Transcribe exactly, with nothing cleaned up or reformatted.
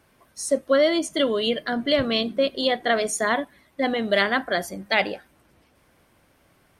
Se puede distribuir ampliamente y atravesar la membrana placentaria.